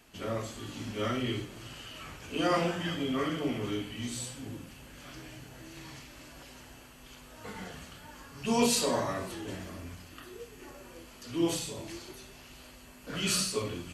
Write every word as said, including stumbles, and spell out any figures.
ရှားစစ်ကြီးများရဲ့အရာဟုတ်ပြီးနောက်ဆုံးမလေးပြီးစုဒုစာဒုစာပြီးစော